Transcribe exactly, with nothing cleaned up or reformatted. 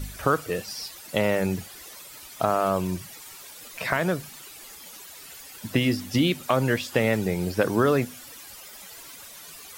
purpose, and um, kind of these deep understandings that really